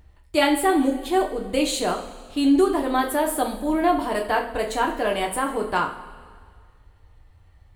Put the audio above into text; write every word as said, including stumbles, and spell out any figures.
त्यांचा मुख्य उद्देश हिंदू धर्माचा संपूर्ण भारतात प्रचार करण्याचा होता.